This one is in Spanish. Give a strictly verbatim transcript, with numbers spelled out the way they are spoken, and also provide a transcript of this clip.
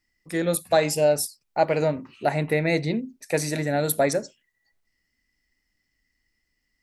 que los paisas, ah, perdón, la gente de Medellín, es que así se le dicen a los paisas,